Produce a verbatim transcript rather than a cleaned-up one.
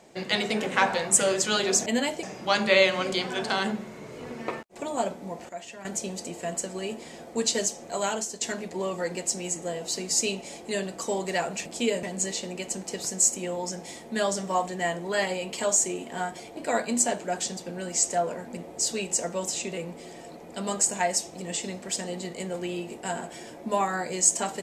Anything can happen, so it's really just and then I think one day and one game at a time. Put a lot of more pressure on teams defensively, which has allowed us to turn people over and get some easy layups. So you've seen, you know, Nicole get out and Trakia transition and get some tips and steals, and Mel's involved in that, and Lay and Kelsey. Uh, I think our inside production's been really stellar. The Sweets are both shooting amongst the highest, you know, shooting percentage in, in the league. Uh, Mar is tough.